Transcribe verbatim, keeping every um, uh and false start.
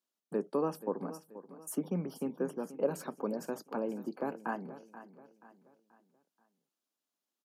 De todas formas, siguen vigentes las eras japonesas para indicar años.